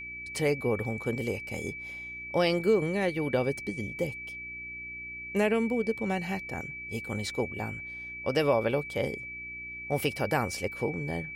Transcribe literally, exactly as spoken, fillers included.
trädgård hon kunde leka i och en gunga gjord av ett bildäck. När de bodde på Manhattan gick hon i skolan och det var väl okej. Hon fick ta danslektioner